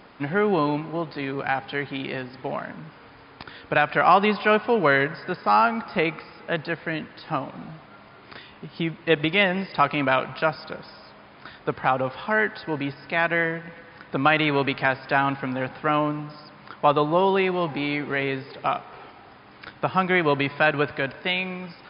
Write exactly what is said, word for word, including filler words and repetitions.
and her womb will do after he is born. But after all these joyful words, the song takes a different tone. He, it begins talking about justice. The proud of heart will be scattered, the mighty will be cast down from their thrones, while the lowly will be raised up. The hungry will be fed with good things,